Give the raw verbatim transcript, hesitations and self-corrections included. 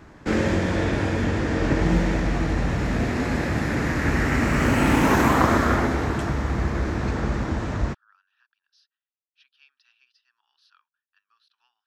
She came to hate him also, and most of all,